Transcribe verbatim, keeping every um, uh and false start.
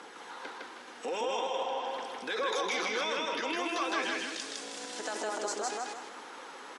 어, 내가 거기 가면 용용도 안 해.